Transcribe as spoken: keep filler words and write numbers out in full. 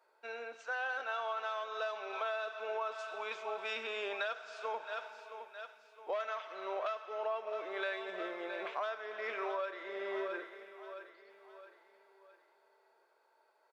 الإنسان ونعلم ما توسوس به نفسه ونحن أقرب إليه من حبل الوريد